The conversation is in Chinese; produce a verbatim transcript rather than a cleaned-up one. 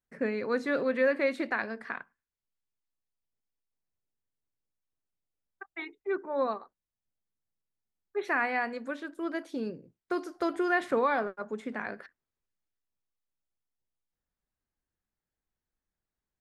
可以，我觉我觉得可以去打个卡。没去过，为啥呀？你不是住的挺都都住在首尔了，不去打个卡？